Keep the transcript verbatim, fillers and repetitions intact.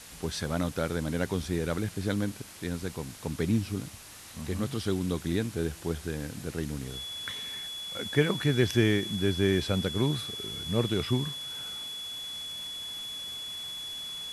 pues se va a notar de manera considerable, especialmente, fíjense, con, con Península, uh-huh. que es nuestro segundo cliente después de, de Reino Unido. Creo que desde, desde Santa Cruz, norte o sur,